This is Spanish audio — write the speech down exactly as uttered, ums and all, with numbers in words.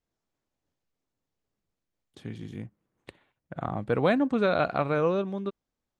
Sí, sí, sí. Ah, pero bueno, pues a- a- alrededor del mundo